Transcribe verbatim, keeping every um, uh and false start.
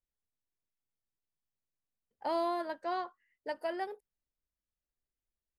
เออแล้วก็แล้วก็เรื่อง